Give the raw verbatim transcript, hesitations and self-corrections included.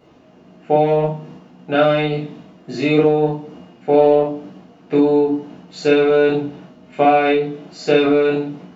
four nine zero four two seven five seven